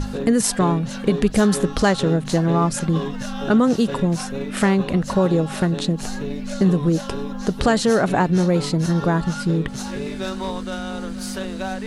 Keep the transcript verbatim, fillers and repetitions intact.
In the strong, it becomes the pleasure of generosity. Among equals, frank and cordial friendship. In the weak, the pleasure of admiration and gratitude.